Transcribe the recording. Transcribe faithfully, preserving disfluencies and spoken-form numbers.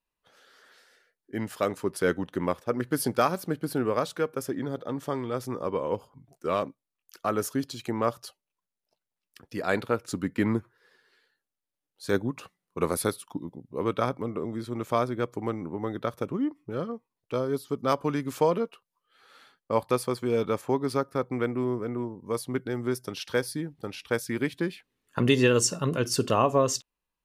in Frankfurt sehr gut gemacht. Hat mich bisschen, da hat es mich ein bisschen überrascht gehabt, dass er ihn hat anfangen lassen, aber auch da alles richtig gemacht. Die Eintracht zu Beginn sehr gut. Oder was heißt, aber da hat man irgendwie so eine Phase gehabt, wo man, wo man gedacht hat, ui, ja, da jetzt wird Napoli gefordert. Auch das, was wir davor gesagt hatten, wenn du, wenn du was mitnehmen willst, dann stress sie, dann stress sie richtig. Haben die dir das, als du da warst,